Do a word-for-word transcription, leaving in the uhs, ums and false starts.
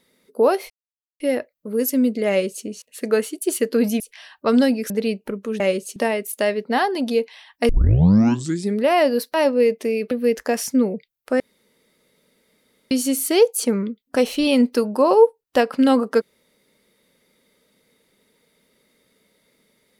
кофе, вы замедляетесь. Согласитесь, это удивительно. Во многих дрит пробуждаете, дает, ставит на ноги, а заземляет, успаивает и приводит ко сну. В связи с этим кофеин to go так много, как